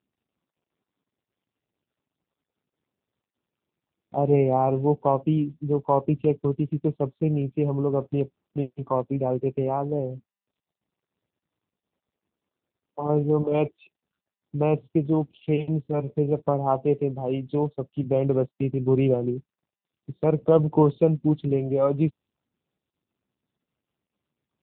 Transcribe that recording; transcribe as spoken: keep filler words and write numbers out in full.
अरे यार वो कॉपी, जो कॉपी चेक होती थी तो सबसे नीचे हम लोग अपनी अपनी कॉपी डालते थे, याद है? और जो मैथ्स मैथ्स के जो सेम सर थे जब पढ़ाते थे भाई, जो सबकी बैंड बजती थी बुरी वाली, सर कब क्वेश्चन पूछ लेंगे। और जिस